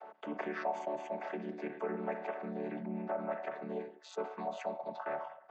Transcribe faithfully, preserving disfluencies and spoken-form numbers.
Toutes les chansons sont créditées Paul McCartney et Linda McCartney, sauf mention contraire.